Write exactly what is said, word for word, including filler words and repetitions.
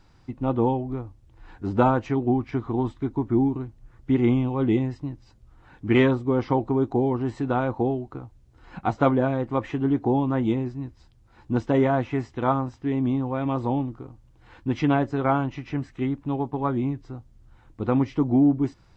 Ведь надолго. Сдача лучших русской купюры, перила лестниц, брезгуя шелковой кожи седая холка, оставляет вообще далеко наездниц. Настоящее странствие, милая амазонка, начинается раньше, чем скрипнула половица, потому что губы